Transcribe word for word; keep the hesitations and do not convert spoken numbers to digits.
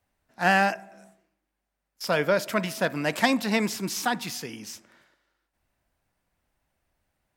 Uh, so, verse twenty-seven, there came to him some Sadducees,